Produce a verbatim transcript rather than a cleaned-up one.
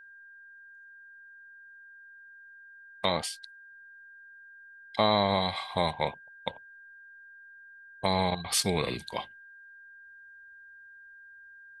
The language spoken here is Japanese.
あ、すああ、はあ、はあ、ああ、そうなのか。